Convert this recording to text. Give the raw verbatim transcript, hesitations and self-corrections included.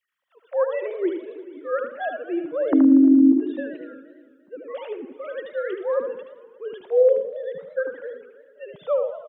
For many reasons, the Earth had to be placed in the center. The main planetary orbit was cold and eccentric, and so